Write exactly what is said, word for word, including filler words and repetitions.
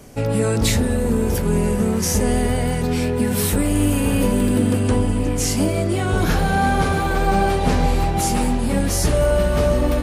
Your truth will set you free. It's in your